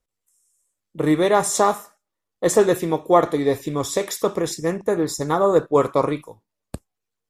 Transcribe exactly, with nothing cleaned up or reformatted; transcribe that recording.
Rivera Schatz es el decimocuarto y decimosexto Presidente del Senado de Puerto Rico.